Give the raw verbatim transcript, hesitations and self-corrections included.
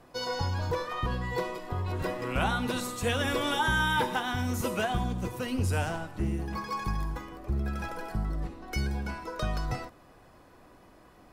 Well, I'm just telling lies about the things I did.